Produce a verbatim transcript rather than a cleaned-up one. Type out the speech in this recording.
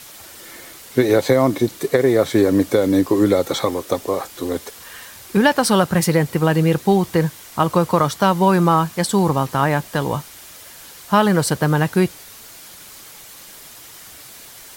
Ja se on sitten eri asia, mitä niin kuin ylätasolla tapahtuu. Ylätasolla presidentti Vladimir Putin alkoi korostaa voimaa ja suurvalta-ajattelua. Hallinnossa tämä näkyi